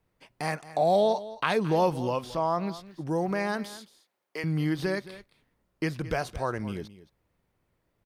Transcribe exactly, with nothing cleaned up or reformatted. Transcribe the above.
And all, I love love songs. Romance in music is the best part of music.